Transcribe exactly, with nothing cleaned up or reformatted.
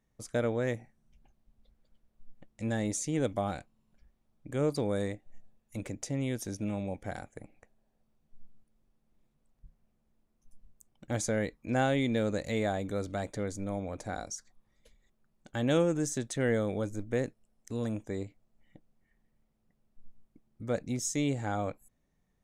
It's got away. And now you see the bot goes away and continues his normal pathing. I'm sorry, now you know the A I goes back to its normal task. I know this tutorial was a bit lengthy, but you see how